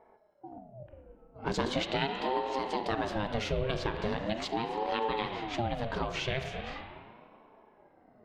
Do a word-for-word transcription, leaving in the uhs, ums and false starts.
Was hast du stehen gelassen? Sind aber so an der Schule, sagt er, hat nichts mehr von meiner Schule Verkaufschef.